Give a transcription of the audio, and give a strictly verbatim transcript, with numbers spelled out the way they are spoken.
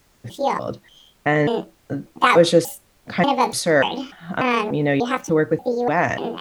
field. And that was just kind of absurd. Um, you know, you have to work with the U N